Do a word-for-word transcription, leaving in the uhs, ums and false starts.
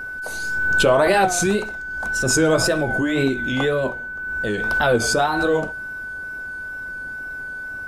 Ciao ragazzi, stasera siamo qui io e Alessandro